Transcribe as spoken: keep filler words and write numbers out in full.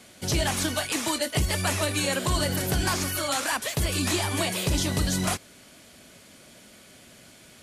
Рap живе і буде, так тепер повір. Вулиця – це наша сила, рап, це і є ми. І що будеш про